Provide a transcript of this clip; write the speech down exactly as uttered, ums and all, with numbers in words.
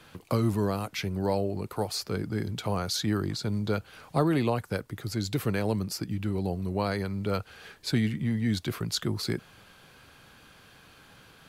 overarching role across the, the entire series. And uh, I really like that because there's different elements that you do along the way, and uh, so you, you use different skill sets.